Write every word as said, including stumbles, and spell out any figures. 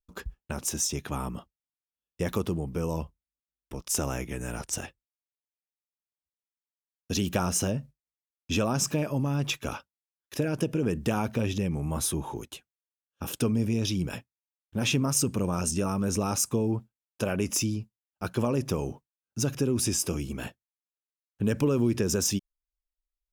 na cestě k vám. Jako tomu bylo po celé generace. Říká se, že láska je omáčka, která teprve dá každému masu chuť. A v tom my věříme. Naše maso pro vás děláme s láskou, tradicí a kvalitou, za kterou si stojíme. Nepolevujte ze svých